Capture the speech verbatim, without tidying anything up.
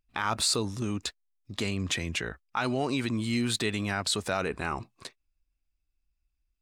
absolute game changer. I won't even use dating apps without it now.